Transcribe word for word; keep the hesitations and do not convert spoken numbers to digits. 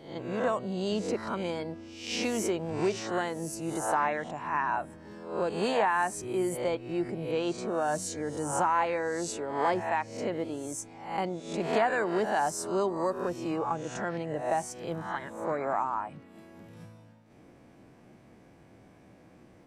You don't need to come in choosing which lens you desire to have. What we ask is that you convey to us your desires, your life activities, and together with us, we'll work with you on determining the best implant for your eye.